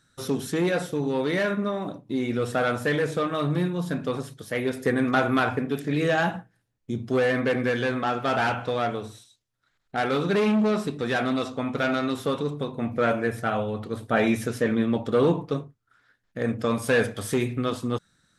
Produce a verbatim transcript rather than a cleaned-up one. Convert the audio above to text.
subsidia su gobierno y los aranceles son los mismos, entonces pues ellos tienen más margen de utilidad y pueden venderles más barato a los, a los gringos y pues ya no nos compran a nosotros por comprarles a otros países el mismo producto. Entonces, pues sí, nos, nos